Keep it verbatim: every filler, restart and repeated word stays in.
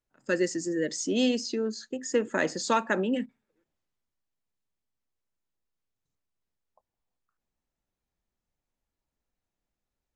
fazer esses exercícios? O que que você faz? Você só caminha?